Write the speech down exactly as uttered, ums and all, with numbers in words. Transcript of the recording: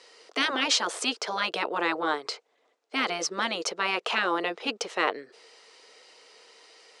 Them I shall seek till I get what I want. That is money to buy a cow and a pig to fatten.